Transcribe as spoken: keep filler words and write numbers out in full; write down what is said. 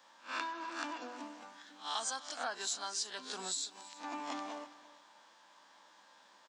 Azadlık Radyosu'ndan söylep durmuşsun.